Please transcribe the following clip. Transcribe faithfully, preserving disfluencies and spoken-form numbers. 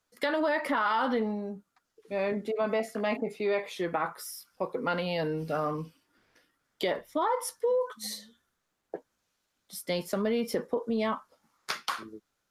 going to work hard and, you know, do my best to make a few extra bucks, pocket money, and um, get flights booked. Just need somebody to put me up.